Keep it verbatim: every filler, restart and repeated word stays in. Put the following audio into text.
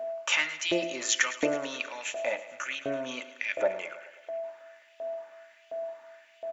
Candy is dropping me off at Greenmead Avenue.